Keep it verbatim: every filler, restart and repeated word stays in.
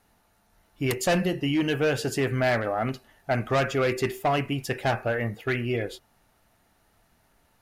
He attended the University of Maryland and graduated Phi Beta Kappa in three years.